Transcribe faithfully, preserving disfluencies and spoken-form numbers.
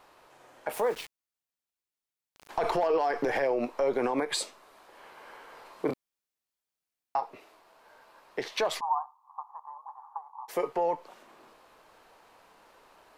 a fridge. I quite like the Helm ergonomics. With it's just like a footboard.